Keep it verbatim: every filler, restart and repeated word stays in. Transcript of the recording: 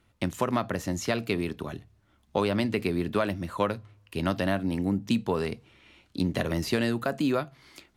en forma presencial que virtual. Obviamente que virtual es mejor que no tener ningún tipo de intervención educativa,